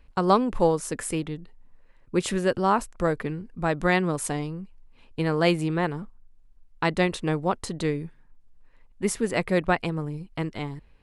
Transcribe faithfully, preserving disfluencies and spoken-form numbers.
A long pause succeeded, which was at last broken by Branwell saying, in a lazy manner, "I don't know what to do." This was echoed by Emily and Anne.